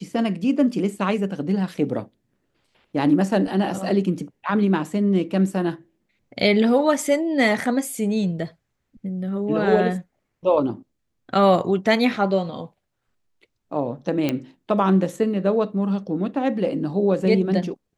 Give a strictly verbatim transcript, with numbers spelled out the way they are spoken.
في سنه جديده انت لسه عايزه تاخدي لها خبره. يعني مثلا انا اه، اسالك، انت بتتعاملي مع سن كام سنه؟ اللي هو سن خمس سنين ده، اللي هو اللي هو لسه حضانه. اه، والتانية حضانة اه. اه تمام. طبعا ده السن دوت مرهق ومتعب، لان هو زي ما انت جدا. قلت